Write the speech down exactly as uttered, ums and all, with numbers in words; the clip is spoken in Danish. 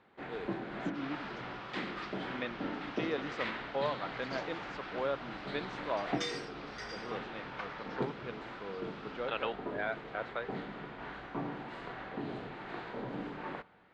øh, skyde. Men det jeg ligesom prøver at rette den her ind, så bruger jeg den venstre, øh, hvad hedder sådan en, uh, control pin på, på joystick. Ja, R tre.